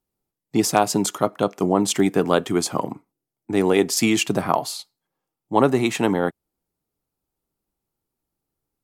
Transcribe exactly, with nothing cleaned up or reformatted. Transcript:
The assassins crept up the one street that led to his home. They laid siege to the house. One of the Haitian Americans